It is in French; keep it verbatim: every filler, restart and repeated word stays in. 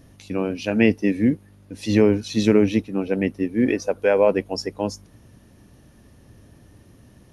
qui n'ont jamais été vues, physio physiologiques qui n'ont jamais été vues, et ça peut avoir des conséquences